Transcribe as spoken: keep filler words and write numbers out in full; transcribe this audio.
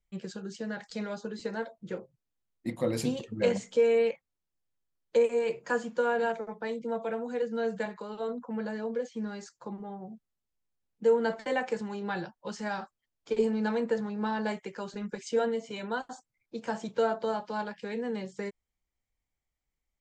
que solucionar. ¿Quién lo va a solucionar? Yo. ¿Y cuál es el Y problema? es que eh, casi toda la ropa íntima para mujeres no es de algodón como la de hombres, sino es como de una tela que es muy mala, o sea, que genuinamente es muy mala y te causa infecciones y demás, y casi toda, toda, toda la que venden es de